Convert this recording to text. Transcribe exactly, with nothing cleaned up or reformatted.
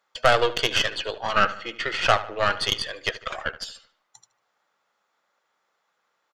Buy locations will honor future shop warranties and gift cards.